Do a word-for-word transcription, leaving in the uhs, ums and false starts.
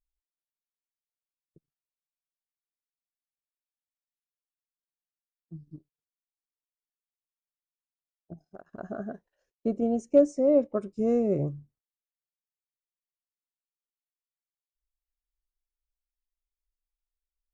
Ujú. ¿Qué tienes que hacer? ¿Por qué?